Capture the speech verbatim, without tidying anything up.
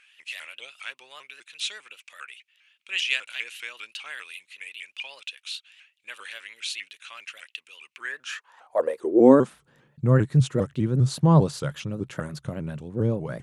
In Canada, I belong to the Conservative Party, but as yet I have failed entirely in Canadian politics, never having received a contract to build a bridge or make a wharf, nor to construct even the smallest section of the Transcontinental Railway.